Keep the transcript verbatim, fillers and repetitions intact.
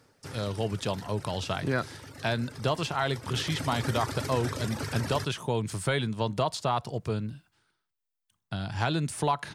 uh, Robert-Jan ook al zei. Ja. En dat is eigenlijk precies mijn gedachte ook. En, en dat is gewoon vervelend, want dat staat op een uh, hellend vlak